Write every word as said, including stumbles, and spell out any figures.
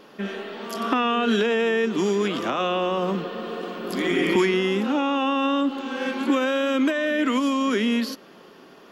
Alleluia. Qui